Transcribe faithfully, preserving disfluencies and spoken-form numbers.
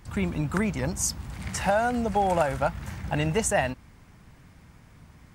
cream ingredients, turn the ball over, and in this end